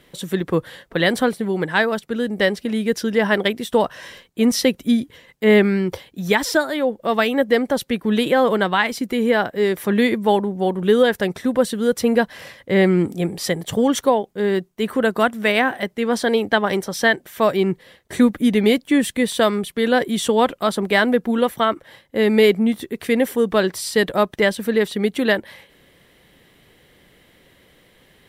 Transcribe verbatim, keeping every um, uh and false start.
selvfølgelig på, på landsholdsniveau, men har jo også spillet i den danske liga tidligere, har en rigtig stor indsigt i. Øhm, jeg sad jo og var en af dem, der spekulerede undervejs i det her øh, forløb, hvor du, hvor du leder efter en klub og så videre, tænker, øhm, jamen Sanne Troelsgaard, øh, det kunne da godt være, at det var sådan en, der var interessant for en klub i det midtjyske, som spiller i sort og som gerne vil buldre frem øh, med et nyt kvindefodbold-setup. Det er selvfølgelig F C Midtjylland.